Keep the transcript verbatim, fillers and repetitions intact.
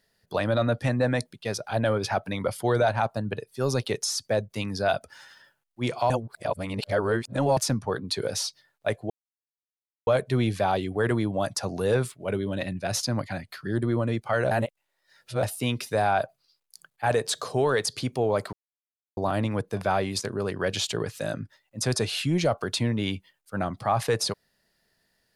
blame it on the pandemic because I know it was happening before that happened, but it feels like it sped things up. We all know what's important to us. Like, what, what do we value? Where do we want to live? What do we want to invest in? What kind of career do we want to be part of? And I think that at its core, it's people like aligning with the values that really register with them. And so it's a huge opportunity for nonprofits